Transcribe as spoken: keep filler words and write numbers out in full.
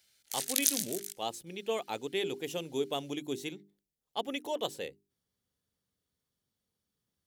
আপুনিতো মোক পাঁচ মিনিটৰ আগতেই লোকেশ্যন গৈ পাম বুলি কৈছিল। আপুনি ক'ত আছে?